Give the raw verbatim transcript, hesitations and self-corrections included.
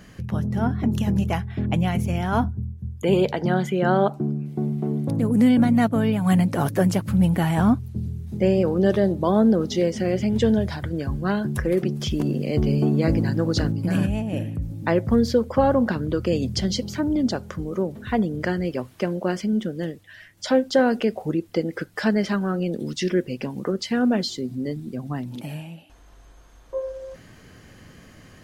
리포터 함께합니다. 안녕하세요. 네, 안녕하세요. 네, 오늘 만나볼 영화는 또 어떤 작품인가요? 네, 오늘은 먼 우주에서의 생존을 다룬 영화 그래비티에 대해 이야기 나누고자 합니다. 네. 알폰소 쿠아론 감독의 이천십삼 년 작품으로 한 인간의 역경과 생존을 철저하게 고립된 극한의 상황인 우주를 배경으로 체험할 수 있는 영화입니다. 네.